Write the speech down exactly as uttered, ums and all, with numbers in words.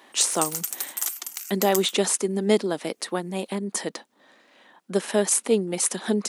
song, and I was just in the middle of it when they entered. The first thing Mister Hunt